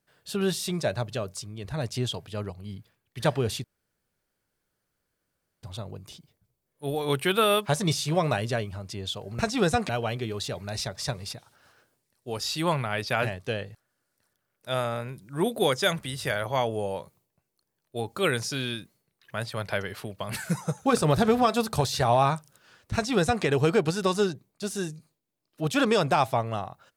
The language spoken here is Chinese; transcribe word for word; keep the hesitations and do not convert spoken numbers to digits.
是不是星展他比较有经验，他来接手比较容易，比较不会有系统上的问题？我我觉得还是你希望哪一家银行接手？我们他基本上来玩一个游戏，我们来想象一下。我希望哪一家？哎，对，嗯、呃，如果这样比起来的话，我我个人是蛮喜欢台北富邦。为什么？台北富邦就是口小啊，他基本上给的回馈不是都是就是，我觉得没有很大方啦。